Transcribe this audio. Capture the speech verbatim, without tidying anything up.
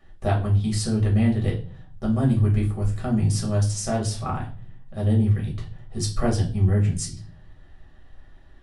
that when he so demanded it, the money would be forthcoming so as to satisfy, at any rate, his present emergency.